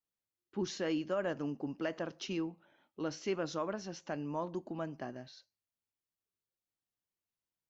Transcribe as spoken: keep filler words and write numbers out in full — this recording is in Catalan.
Posseïdora d'un complet arxiu, les seves obres estan molt documentades.